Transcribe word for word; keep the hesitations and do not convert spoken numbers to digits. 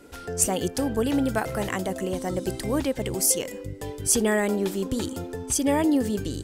Selain itu, boleh menyebabkan anda kelihatan lebih tua daripada usia. Sinaran U V B. Sinaran U V B